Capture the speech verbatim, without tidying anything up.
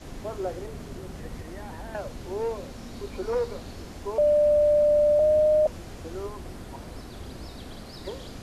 पर लगने की जो प्रक्रिया है वो कुछ लोग उसको